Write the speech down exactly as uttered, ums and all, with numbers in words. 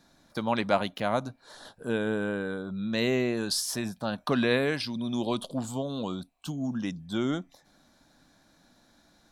les barricades, euh, mais c'est un collège où nous nous retrouvons euh, tous les deux.